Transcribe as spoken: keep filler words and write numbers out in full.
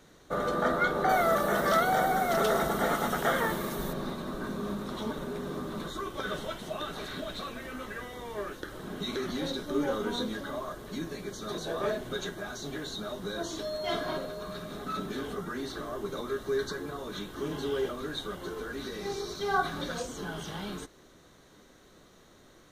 You get used to food odors in your car. You think it smells fine, but your passengers smell this. New Febreze car with odor clear technology cleans away odors for up to thirty days. This smells nice.